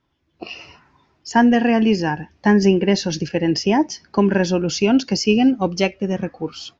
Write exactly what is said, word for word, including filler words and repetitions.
S'han de realitzar tant ingressos diferenciats com resolucions que siguen objecte de recurs.